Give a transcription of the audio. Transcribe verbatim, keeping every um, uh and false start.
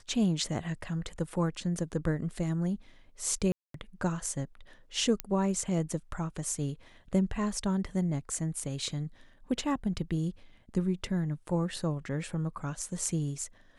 change that had come to the fortunes of the Burton family, stared, gossiped, shook wise heads of prophecy, then passed on to the next sensation, which happened to be the return of four soldiers from across the seas,